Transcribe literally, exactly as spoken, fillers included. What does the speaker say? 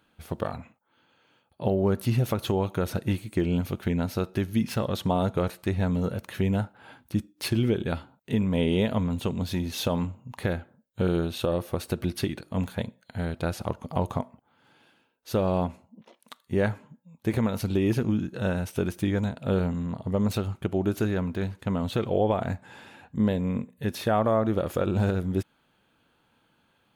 for børn. Og øh, de her faktorer gør sig ikke gældende for kvinder, så det viser også meget godt det her med, at kvinder, de tilvælger en mage, om man så må sige, som kan øh, sørge for stabilitet omkring øh, deres afkom. Så ja, det kan man altså læse ud af statistikkerne, øhm, og hvad man så kan bruge det til, jamen det kan man jo selv overveje. Men et shout-out i hvert fald, øh, hvis